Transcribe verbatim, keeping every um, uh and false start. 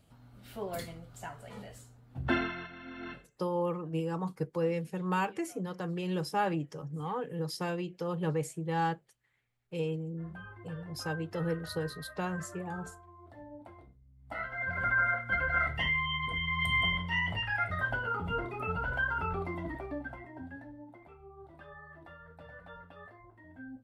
full organ sounds like this. Digamos que puede enfermarte, sino también los hábitos, ¿no? Los hábitos, la obesidad, en, en los hábitos del uso de sustancias.